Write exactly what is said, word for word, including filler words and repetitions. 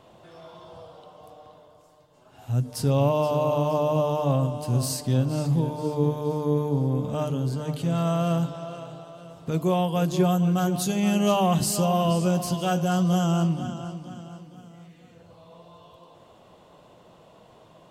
حتى تسکنه ارزکه. بگو آقا جان من تو این راه ثابت قدمم،